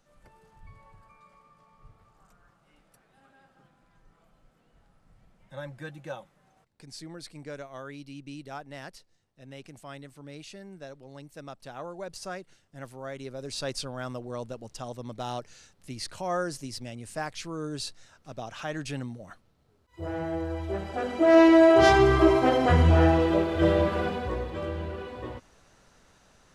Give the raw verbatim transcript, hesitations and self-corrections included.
And I'm good to go. Consumers can go to R E D B dot net and they can find information that will link them up to our website and a variety of other sites around the world that will tell them about these cars, these manufacturers, about hydrogen and more.